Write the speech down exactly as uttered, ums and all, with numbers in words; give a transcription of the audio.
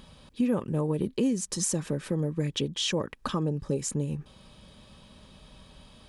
You don't know what it is to suffer from a wretched, short, commonplace name.